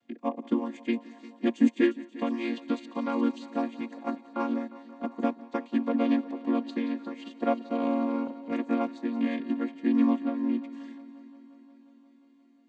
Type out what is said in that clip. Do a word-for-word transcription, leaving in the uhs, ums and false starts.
O otyłości i oczywiście to nie jest doskonały wskaźnik, ale akurat w takich badaniach populacyjnych to się sprawdza rewelacyjnie i właściwie nie można mieć